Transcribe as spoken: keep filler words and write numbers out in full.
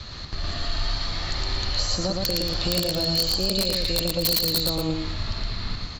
Сваты, первая серия, первый сезон.